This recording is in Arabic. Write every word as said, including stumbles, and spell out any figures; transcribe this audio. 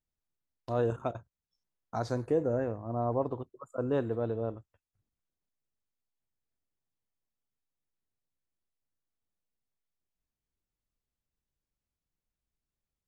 ايوه. عشان كده ايوه، انا برضو كنت بسأل ليه اللي بالي بالك.